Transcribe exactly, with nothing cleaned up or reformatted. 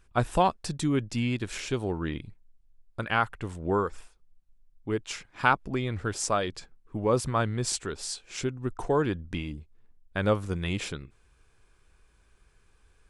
I thought to do a deed of chivalry, an act of worth, which, haply in her sight, who was my mistress, should recorded be, and of the nation.